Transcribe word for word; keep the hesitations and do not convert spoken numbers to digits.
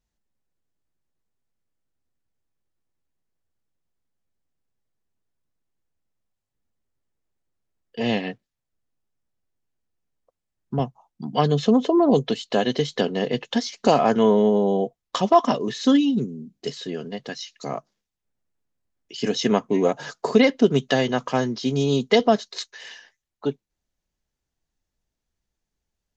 ええ。まあ、あの、そもそも論としてあれでしたよね。えっと、確か、あの、皮が薄いんですよね、確か。広島風は。クレープみたいな感じに、で、まず作っ